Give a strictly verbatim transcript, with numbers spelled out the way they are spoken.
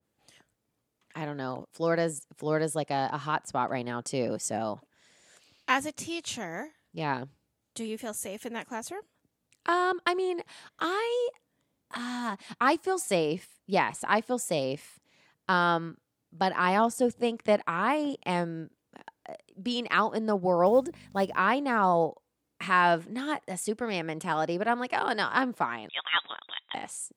I don't know. Florida's Florida's like a, a hot spot right now too. So, as a teacher, yeah, do you feel safe in that classroom? Um, I mean, I uh, I feel safe. Yes, I feel safe. Um, but I also think that I am being out in the world. Like I now have not a Superman mentality, but I'm like, oh no, I'm fine. Yes.